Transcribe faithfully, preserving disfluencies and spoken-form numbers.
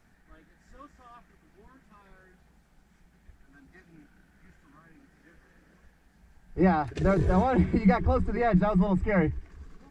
Like, it's so soft with the warm tires, and I'm getting used to riding it different. Yeah, that, that one, you got close to the edge, that was a little scary.